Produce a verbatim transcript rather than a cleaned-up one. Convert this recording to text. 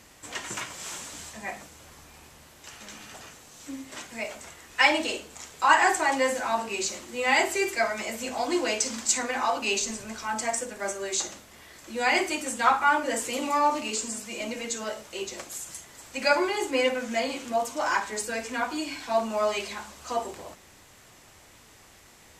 Okay. Okay. I negate. Ought as defined as an obligation. The United States government is the only way to determine obligations in the context of the resolution. The United States is not bound by the same moral obligations as the individual agents. The government is made up of many multiple actors, so it cannot be held morally culpable.